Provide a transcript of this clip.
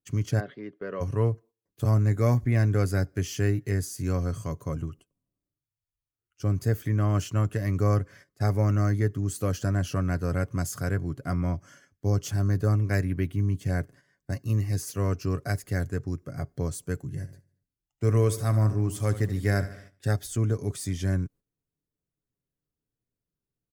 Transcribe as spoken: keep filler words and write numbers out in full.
میچرخید به راهرو تا نگاه بیاندازد به شیء سیاه خاکالود. چون طفلی ناآشنا که انگار توانایی دوست داشتنش را ندارد مسخره بود، اما با چمدان غریبگی میکرد و این حس را جرأت کرده بود به عباس بگوید. درست همان روزها که دیگر کپسول اکسیژن